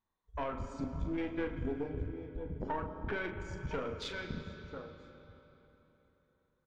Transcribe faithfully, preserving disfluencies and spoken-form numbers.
are situated within Horncker's Church.